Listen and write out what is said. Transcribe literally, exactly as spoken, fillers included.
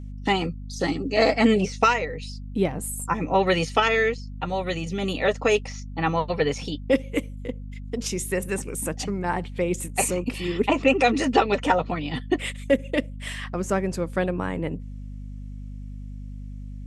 Same, same. And these fires. Yes. I'm over these fires. I'm over these mini earthquakes, and I'm over this heat. And she says this with such a mad face. It's so cute. I think I'm just done with California. I was talking to a friend of mine, and